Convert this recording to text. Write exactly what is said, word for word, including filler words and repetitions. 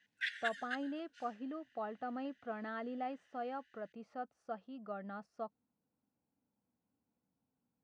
तपाईँले पहिलोपल्टमै प्रणालीलाई सय प्रतिशत सही गर्न सक्